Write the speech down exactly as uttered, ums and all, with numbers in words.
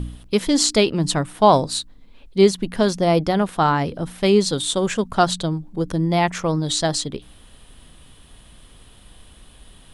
If his statements are false, it is because they identify a phase of social custom with a natural necessity.